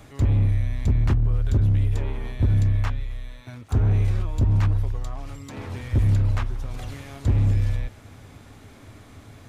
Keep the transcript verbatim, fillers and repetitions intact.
But it's behaving, and I ain't know, fuck around and made it. Couldn't wait to tell me I made it.